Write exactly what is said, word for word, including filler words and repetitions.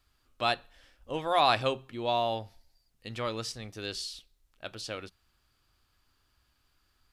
But overall, I hope you all enjoy listening to this episode.